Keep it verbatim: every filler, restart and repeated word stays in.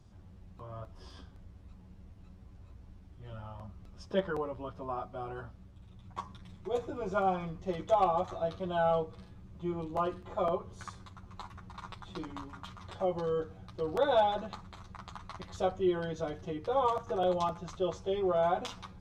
but you know, the sticker would have looked a lot better. With the design taped off, I can now do light coats to cover the red, except the areas I've taped off that I want to still stay red.